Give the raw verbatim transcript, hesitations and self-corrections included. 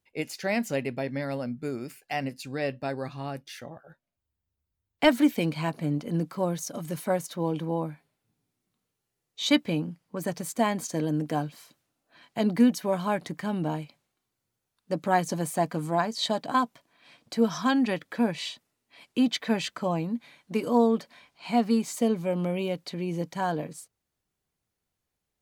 It's translated by Marilyn Booth, and it's read by Rahad Shor. Everything happened in the course of the First World War. Shipping was at a standstill in the Gulf, and goods were hard to come by. The price of a sack of rice shot up to a hundred kirsch. Each kirsch coin, the old, heavy silver Maria Theresa thalers.